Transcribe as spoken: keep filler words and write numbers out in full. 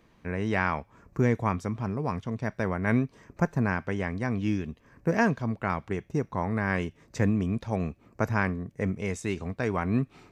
ระยะยาวเพื่อให้ความสัมพันธ์ระหว่างช่องแคบไต้หวันนั้นพัฒนาไปอย่างยั่งยืนโดยอ้างคำกล่าวเปรียบเทียบของนายเฉินหมิงทงประธาน เอ็ม เอ ซี ของไต้หวัน